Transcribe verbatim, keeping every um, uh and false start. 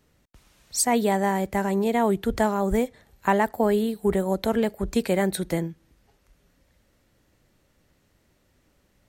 Zaila da eta gainera ohituta gaude halakoei gure gotorlekutik erantzuten.